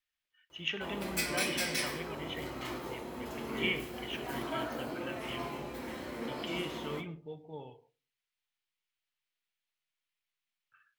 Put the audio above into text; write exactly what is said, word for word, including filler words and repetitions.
Sí, yo lo tengo muy claro y ya lo hablé con ella y le, le expliqué que yo no le quiero hacer perder tiempo y que soy un poco